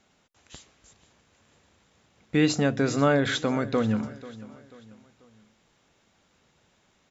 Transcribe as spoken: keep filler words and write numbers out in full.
песня ты знаешь что мы тонем